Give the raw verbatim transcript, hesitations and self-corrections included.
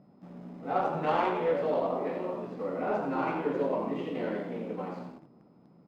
When I was nine years old, I'll get to this story. When I was nine years old, a missionary came to my school.